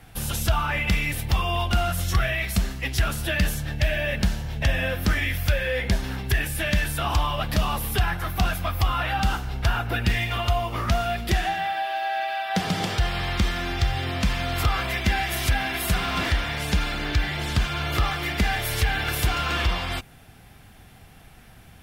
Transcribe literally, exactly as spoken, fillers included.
Society's pull the strings, injustice in everything. This is a Holocaust, sacrifice by fire, happening all over again. Fuck against genocide. Fuck against genocide.